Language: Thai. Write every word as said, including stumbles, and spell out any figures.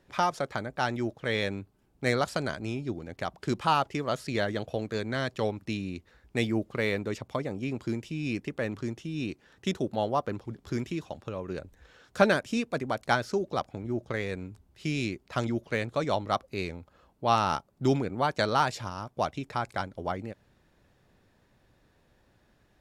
ภาพสถานการณ์ยูเครนในลักษณะนี้อยู่นะครับคือภาพที่รัสเซียยังคงเดินหน้าโจมตีในยูเครนโดยเฉพาะอย่างยิ่งพื้นที่ที่เป็นพื้นที่ที่ถูกมองว่าเป็นพื้นที่ของพลเรือนขณะที่ปฏิบัติการสู้กลับของยูเครนที่ทางยูเครนก็ยอมรับเองว่าดูเหมือนว่าจะล่าช้ากว่าที่คาดการเอาไว้เนี่ย